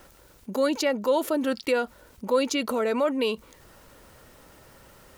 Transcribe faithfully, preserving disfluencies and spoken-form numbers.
गोंयचें गोफ नृत्य, गोंयची घोडेमोडणी